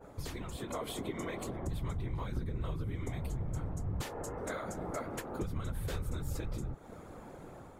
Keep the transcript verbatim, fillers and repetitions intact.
Speed shit auf, schick ihm Mackie. Ich mag die Mäuse genauso wie Mickey. Ja, ja, kurz meine Fans in der City.